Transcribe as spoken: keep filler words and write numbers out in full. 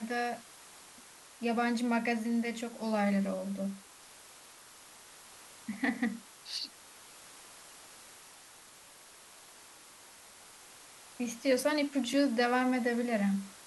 da yabancı magazinde çok olayları oldu. İstiyorsan ipucu devam edebilirim.